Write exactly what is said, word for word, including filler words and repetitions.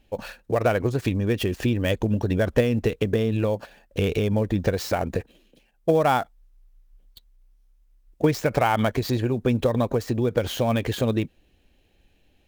guardare questo film, invece il film è comunque divertente, è bello e è molto interessante. Ora, questa trama che si sviluppa intorno a queste due persone che sono dei